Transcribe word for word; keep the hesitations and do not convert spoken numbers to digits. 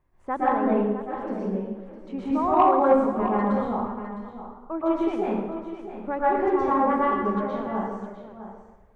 Suddenly, two small voices began to talk, or to sing, for I couldn't tell exactly which it was.